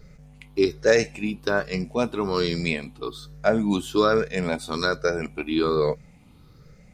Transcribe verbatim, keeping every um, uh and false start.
Está escrita en cuatro movimientos, algo usual en las sonatas del período.